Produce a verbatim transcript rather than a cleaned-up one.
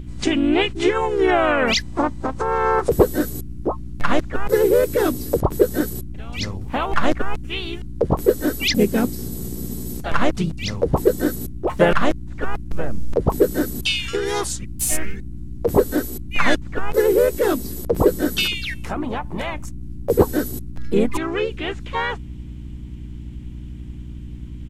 Nick Junior I got the hiccups. No. How I got these hiccups. I didn't know that I got them. Yes. I got the hiccups. Coming up next, it's Eureka's Cast.